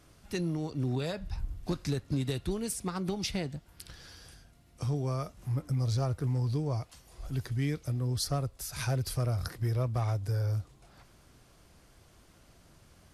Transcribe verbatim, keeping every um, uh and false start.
النواب كتلة نداء تونس ما عندهمش هذا. هو نرجع لك الموضوع الكبير أنه صارت حالة فراغ كبيرة بعد